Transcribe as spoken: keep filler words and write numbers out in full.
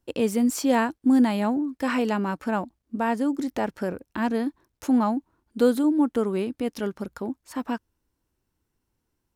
एजेन्सीआ मोनायाव गाहाय लामाफोराव बाजौ ग्रिटारफोर आरो फुङाव द'जौ मटरवे पेट्रलफोरखौ साफा खालामो।